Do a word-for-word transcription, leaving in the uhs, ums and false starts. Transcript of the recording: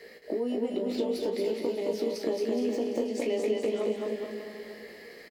کوئی بھی دوسرا اس تکلیف کو محسوس کر ہی نہیں سکتا جس لیول پہ ہم